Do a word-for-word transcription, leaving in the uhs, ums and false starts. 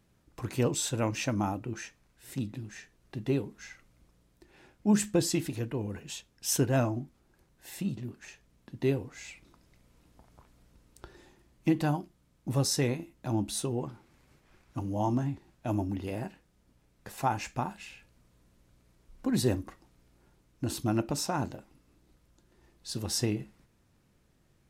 porque eles serão chamados filhos de Deus. Os pacificadores serão filhos de Deus. Então, você é uma pessoa, é um homem, é uma mulher que faz paz? Por exemplo, na semana passada, se você